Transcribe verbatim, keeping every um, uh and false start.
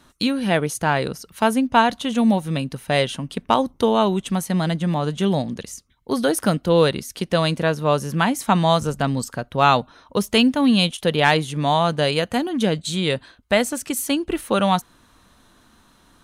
e o Harry Styles fazem parte de um movimento fashion que pautou a última semana de moda de Londres. Os dois cantores, que estão entre as vozes mais famosas da música atual, ostentam em editoriais de moda e até no dia a dia peças que sempre foram as